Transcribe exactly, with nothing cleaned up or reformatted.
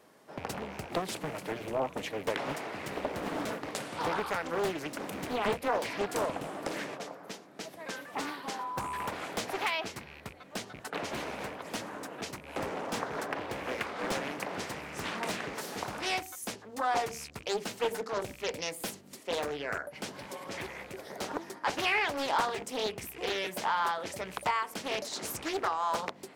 Don't spin up there, you walk when she goes back in. Take your time, real easy. Yeah, you throw, you throw. It's okay. This was a physical fitness failure. Apparently, all it takes is uh, like some fast-pitch skee ball